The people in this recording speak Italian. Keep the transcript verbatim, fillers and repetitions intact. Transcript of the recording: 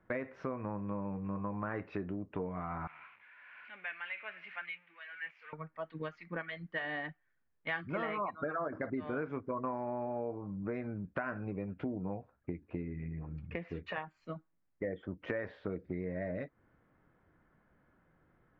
pezzo non, non- non ho mai ceduto a... Vabbè, ma le cose si fanno in due, non è solo colpa tua, sicuramente è anche No, lei che no, non ha però hai capito, voluto. adesso sono venti anni, ventuno che, che- Che è che- successo? che è successo e che è.